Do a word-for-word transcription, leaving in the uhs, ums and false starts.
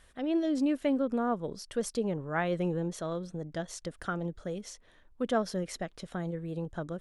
I mean those newfangled novels, twisting and writhing themselves in the dust of commonplace, which also expect to find a reading public.